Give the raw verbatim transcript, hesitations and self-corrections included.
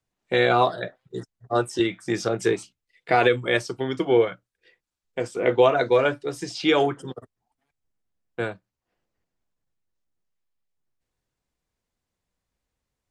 É, é Round Six, isso, Round Six. Cara, eu- essa foi muito boa. Essa- agora, agora eu assisti a última. É.